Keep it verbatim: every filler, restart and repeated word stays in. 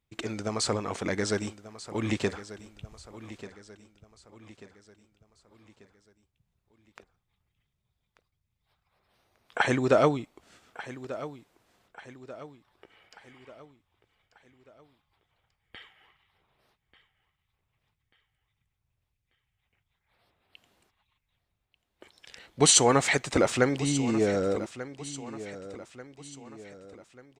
الويك اند ده مثلا او في الاجازه دي؟ قول لي كده. قول لي كده. قول لي كده. حلو ده قوي. حلو ده قوي. حلو ده قوي. حلو ده قوي. حلو ده قوي. بص، هو انا في حته الافلام دي، بص هو انا في حته الافلام دي بص هو انا في حته الافلام دي